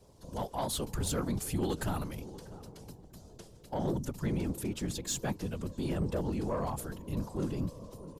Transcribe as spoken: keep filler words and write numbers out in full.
while also preserving fuel economy. All of the premium features expected of a B M W are offered, including